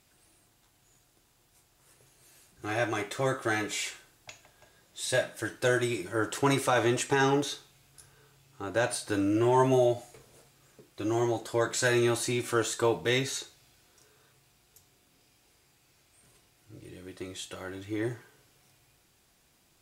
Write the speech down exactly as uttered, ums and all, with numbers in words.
I have my torque wrench set for thirty or twenty-five inch pounds. Uh, that's the normal the normal torque setting you'll see for a scope base. Get everything started here.